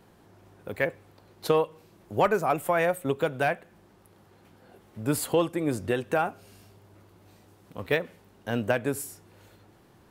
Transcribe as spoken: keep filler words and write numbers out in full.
Okay. So, what is alpha f? Look at that. This whole thing is delta, okay, and that is